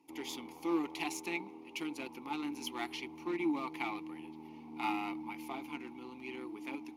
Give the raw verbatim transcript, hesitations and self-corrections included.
After some thorough testing, it turns out that my lenses were actually pretty well calibrated. Uh, my five hundred millimeter without the